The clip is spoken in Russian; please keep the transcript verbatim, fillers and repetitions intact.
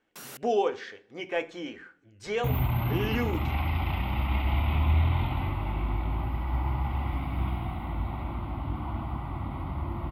Больше никаких дел, люди.